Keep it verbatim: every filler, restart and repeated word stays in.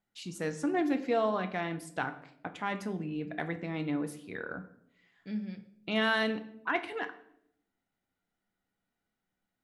she says, sometimes I feel like I'm stuck. I've tried to leave. Everything I know is here. Mm-hmm. And I can,